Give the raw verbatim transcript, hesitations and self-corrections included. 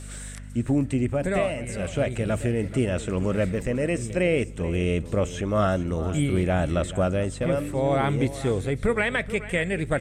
i punti di partenza, però, cioè che la Fiorentina se lo vorrebbe tenere stretto, che il prossimo anno costruirà la squadra insieme a lui, ambiziosa. Il problema è che Ken